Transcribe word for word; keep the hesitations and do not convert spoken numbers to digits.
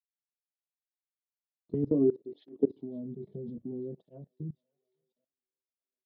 These are the cheapest one because of lower taxes.